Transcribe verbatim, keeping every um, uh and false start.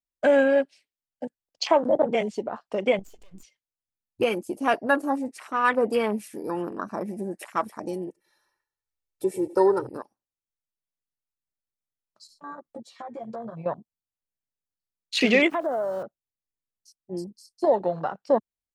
呃，呃，差不多的电器吧，对，电器电器。电器，它那它是插着电使用的吗？还是就是插不插电就是都能用？插不插电都能用。取决于它的嗯，做工吧，做